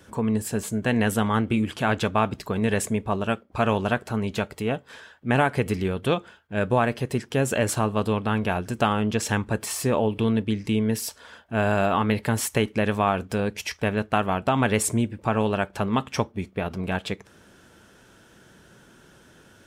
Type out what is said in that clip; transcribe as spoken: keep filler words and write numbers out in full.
komünitesinde ne zaman bir ülke acaba Bitcoin'i resmi para, para olarak tanıyacak diye merak ediliyordu. E, bu hareket ilk kez El Salvador'dan geldi. Daha önce sempatisi olduğunu bildiğimiz e, Amerikan state'leri vardı, küçük devletler vardı ama resmi bir para olarak tanımak çok büyük bir adım gerçekten.